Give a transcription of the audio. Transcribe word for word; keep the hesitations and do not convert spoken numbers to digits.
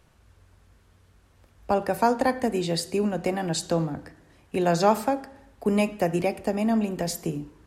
Pel que fa al tracte digestiu no tenen estómac i l'esòfag connecta directament amb l'intestí.